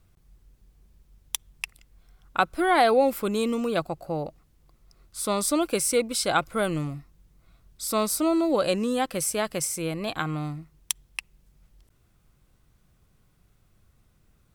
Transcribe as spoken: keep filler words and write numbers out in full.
Apere a ɛwɔ mfonin no mu yɛ kɔkɔɔ. Sɔnsono kɛseɛ bi hyɛ apere no mu. Sɔnsono no wɔ ani akɛseɛ akɛseɛ ne ano.